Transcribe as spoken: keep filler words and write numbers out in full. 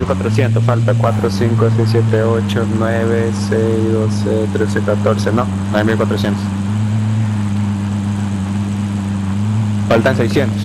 cuatrocientos, falta cuatro, cinco, seis, siete, ocho, nueve, seis, doce, trece, catorce, no, nueve mil cuatrocientos. Faltan seiscientos.